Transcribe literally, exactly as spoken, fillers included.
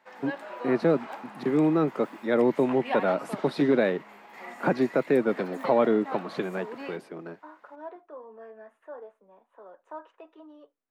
えじゃあ自分をなんかやろうと思ったら少しぐらいかじった程度でも変わるかもしれないってことですよね。あ、変わると思います。そうですね。そう、長期的に